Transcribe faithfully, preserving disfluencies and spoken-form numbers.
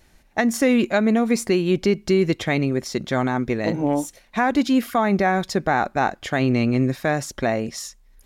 And so, I mean, obviously you did do the training with St John Ambulance. Mm-hmm. How did you find out about that training in the first place?